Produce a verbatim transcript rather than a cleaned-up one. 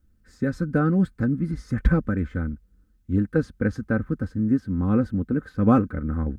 سیاستدان اوس تمہ وز سٮ۪ٹھاہ پریشان ییٚلہ تس پریسہٕ طرفہٕ تسٕندس مالس متعلق سوال کرنہٕ آو۔